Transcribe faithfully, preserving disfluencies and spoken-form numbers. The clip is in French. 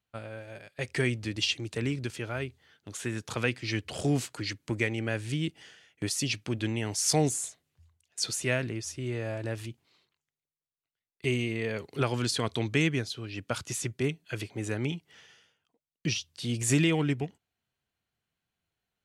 euh, accueil de déchets métalliques, de ferraille. Donc, c'est un travail que je trouve que je peux gagner ma vie et aussi je peux donner un sens social et aussi à la vie. Et euh, la révolution a tombé, bien sûr, j'ai participé avec mes amis. J'étais exilé en Liban.